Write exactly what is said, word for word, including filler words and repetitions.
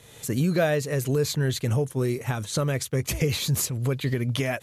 so that you guys as listeners can hopefully have some expectations of what you're going to get